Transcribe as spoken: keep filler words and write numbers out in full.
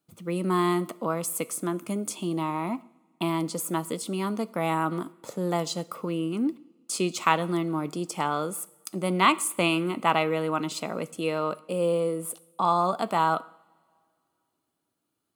three-month or six-month container and just message me on the gram, Pleasure Queen, to chat and learn more details. The next thing that I really want to share with you is all about